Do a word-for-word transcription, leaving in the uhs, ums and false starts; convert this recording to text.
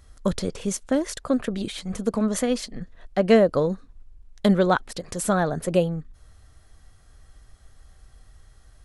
uttered his first contribution to the conversation, a gurgle, and relapsed into silence again.